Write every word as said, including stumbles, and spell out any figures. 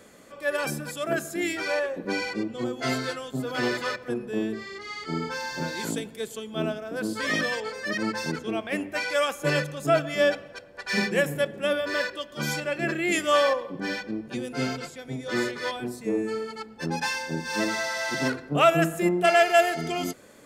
Que de ascenso recibe, no me busquen, no se van a sorprender. Me dicen que soy mal agradecido, solamente quiero hacer las cosas bien. Desde plebe me tocó ser aguerrido, y bendito sea mi Dios, llegó al cielo. Madrecita, le agradezco los